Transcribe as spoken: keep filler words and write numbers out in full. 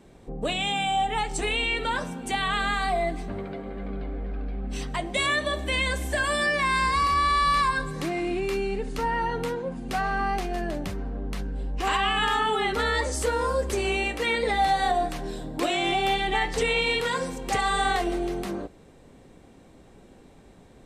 When I dream of dying, I never feel so loved. Waiting from a fire, how am I so deep in love? When I dream of dying.